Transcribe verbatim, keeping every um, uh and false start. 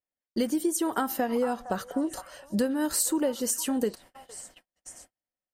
Les divisions inférieures, par contre, demeurent sous la gestion des